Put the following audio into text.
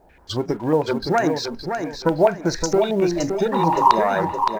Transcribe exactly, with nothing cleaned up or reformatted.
With the grills, with the brakes, for once the screaming and getting applied.